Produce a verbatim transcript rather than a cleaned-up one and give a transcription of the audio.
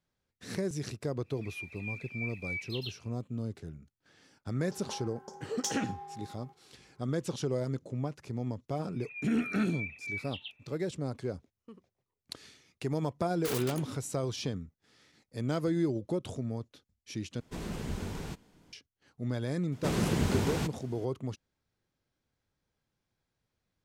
חזי חיכה בתור בסופרמרקט מול הבית שלו בשכונת נויקלן. המצח שלו, סליחה, המצח שלו היה מקומט כמו מפה, סליחה, מתרגש מהקריאה. כמו מפה לעולם חסר שם. עיניו היו ירוקות חומות שהשתנו. ומעליהן נמתח סדרות מחוברות כמו